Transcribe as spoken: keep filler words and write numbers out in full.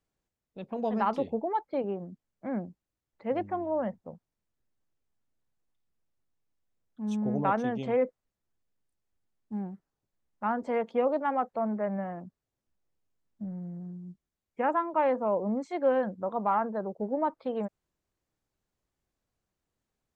그냥 근데 나도 평범했지. 고구마 튀김, 응, 되게 음, 평범했어. 그치, 음, 고구마 나는 튀김. 제일, 음, 나는 제일 기억에 남았던 데는, 음, 지하상가에서 음식은 너가 말한 대로 고구마 튀김